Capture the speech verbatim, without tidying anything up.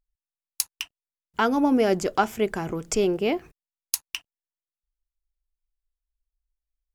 Ang'o momiyo Jo-Afrika rotenge